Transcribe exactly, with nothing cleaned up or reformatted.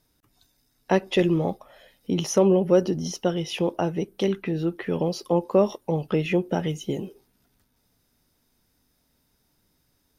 Actuellement, il semble en voie de disparition avec quelques occurrences encore en région parisienne.